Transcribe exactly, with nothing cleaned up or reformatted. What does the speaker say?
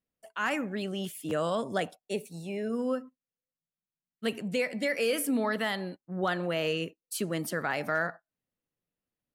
I really feel like if you, like there, there is more than one way to win Survivor.